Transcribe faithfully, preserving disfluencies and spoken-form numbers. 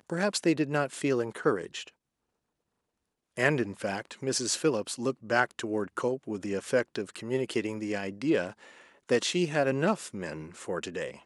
Perhaps they did not feel encouraged. And, in fact, Missus Phillips looked back toward Cope with the effect of communicating the idea that she had enough men for today.